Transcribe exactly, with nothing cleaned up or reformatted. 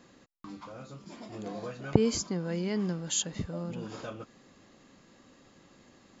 песня военного шофера